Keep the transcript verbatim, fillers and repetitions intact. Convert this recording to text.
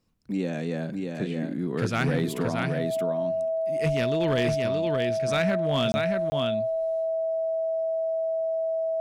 Yeah, yeah, yeah, Cause yeah. You, you were I raised had, wrong. I had, raised wrong. Yeah, a little raised. Yeah, a little raised. Because I had one. I had one.